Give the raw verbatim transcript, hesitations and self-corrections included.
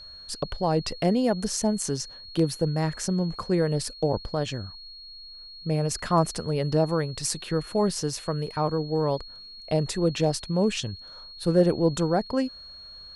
applied to any of the senses gives the maximum clearness or pleasure. Man is constantly endeavoring to secure forces from the outer world and to adjust motion so that it will directly